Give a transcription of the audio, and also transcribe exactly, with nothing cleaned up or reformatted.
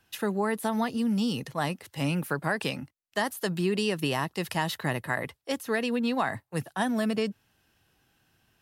rewards on what you need, like paying for parking. That's the beauty of the Active Cash credit card. It's ready when you are with unlimited